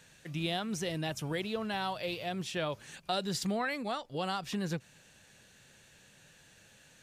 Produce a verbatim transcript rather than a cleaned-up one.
D Ms, and that's Radio Now A M show. Uh, this morning, well, one option is a